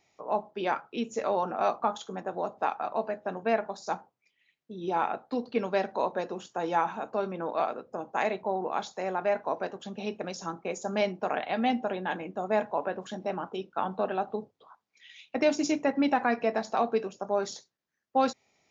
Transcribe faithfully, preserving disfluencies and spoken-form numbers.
oppia. Itse olen kaksikymmentä vuotta opettanut verkossa ja tutkinut verkko-opetusta ja toiminut tuota, eri kouluasteilla verkko-opetuksen kehittämishankkeissa mentorina, niin tuo verkko-opetuksen tematiikka on todella tuttua. Ja tietysti sitten, että mitä kaikkea tästä opitusta voisi vois